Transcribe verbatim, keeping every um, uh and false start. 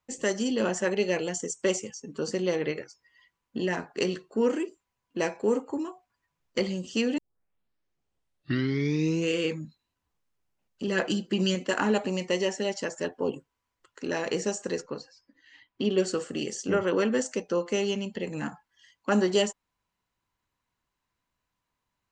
Está allí, le vas a agregar las especias. Entonces le agregas la, el curry, la cúrcuma, el jengibre eh, la, y pimienta. Ah, la pimienta ya se la echaste al pollo. La, esas tres cosas. Y lo sofríes. Lo revuelves que todo quede bien impregnado. Cuando ya